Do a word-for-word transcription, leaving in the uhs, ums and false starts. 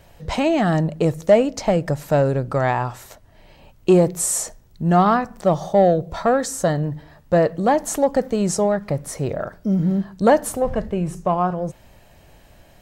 Pan, if they take a photograph, it's not the whole person, but let's look at these orchids here. Mm-hmm. Let's look at these bottles.